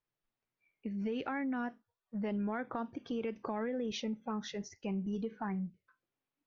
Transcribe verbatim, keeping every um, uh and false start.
If they are not, then more complicated correlation functions can be defined.